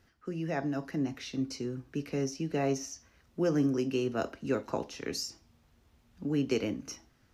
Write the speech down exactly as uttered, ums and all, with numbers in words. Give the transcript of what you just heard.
who you have no connection to because you guys willingly gave up your cultures. We didn't.